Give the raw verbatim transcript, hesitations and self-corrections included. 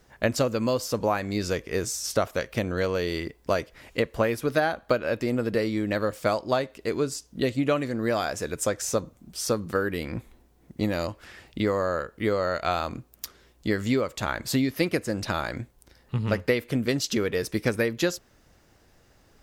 And so the most sublime music is stuff that can really, like, it plays with that, but at the end of the day, you never felt like it was, like, you don't even realize it. It's like sub subverting, you know, your, your, um, your view of time. So you think it's in time. Mm-hmm. Like they've convinced you it is because they've just